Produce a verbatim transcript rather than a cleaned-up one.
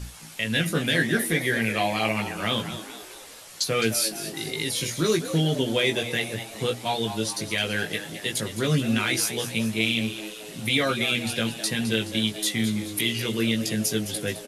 And then from there, you're figuring it all out on your own. So it's it's just really cool the way that they have put all of this together. It, it's a really nice looking game. V R games don't tend to be too visually intensive. They